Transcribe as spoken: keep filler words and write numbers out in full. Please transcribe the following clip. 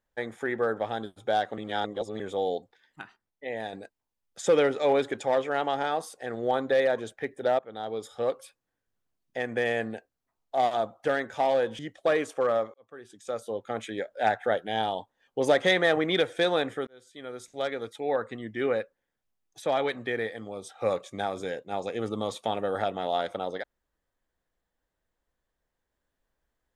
Freebird behind his back when he young, eleven years old. Huh. And so there's always guitars around my house. And one day I just picked it up and I was hooked. And then uh, during college, he plays for a, a pretty successful country act right now. Was like, hey man, we need a fill-in for this, you know, this leg of the tour. Can you do it? So I went and did it and was hooked, and that was it. And I was like, it was the most fun I've ever had in my life. And I was like,